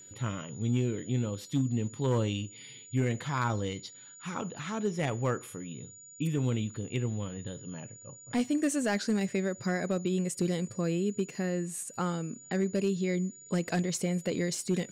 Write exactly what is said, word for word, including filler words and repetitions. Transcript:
time when you're, you know, student employee, you're in college. How how does that work for you? Either one of you can, either one, it doesn't matter. Go. I think this is actually my favorite part about being a student employee because um, everybody here like understands that you're a student